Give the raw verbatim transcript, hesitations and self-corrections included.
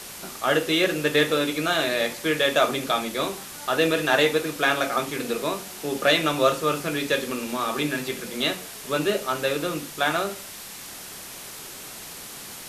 அடுத்த இயர் இந்த டேட் வரைக்கும் தான் எக்ஸ்பைரி டேட் அப்படின்னு காமிக்கும். அதே மாதிரி நிறைய பேருக்கு பிளானில் காமிச்சிட்டு இருந்திருக்கும். இப்போ ப்ரைம் நம்ம வருஷம் வருஷம் ரீசார்ஜ் பண்ணணுமா அப்படின்னு நினச்சிட்டு இருப்பீங்க. வந்து அந்த விதம் பிளானை